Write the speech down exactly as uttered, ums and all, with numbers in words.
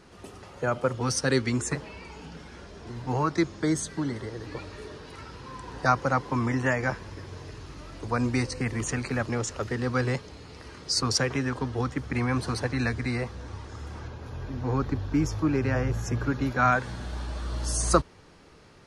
यहाँ पर बहुत सारे विंग्स हैं, बहुत ही पीसफुल एरिया है। देखो यहाँ पर आपको मिल जाएगा वन बी एच के रीसेल के लिए अपने पास अवेलेबल है। सोसाइटी देखो बहुत ही प्रीमियम सोसाइटी लग रही है, बहुत ही पीसफुल एरिया है, सिक्योरिटी गार्ड सब